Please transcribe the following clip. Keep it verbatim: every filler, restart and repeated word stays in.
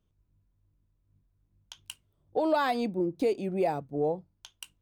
Ụlọ anyị bụ nke iri abụọ.